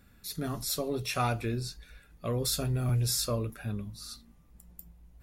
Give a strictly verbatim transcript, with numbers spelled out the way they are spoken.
These mount solar chargers are also known as solar panels.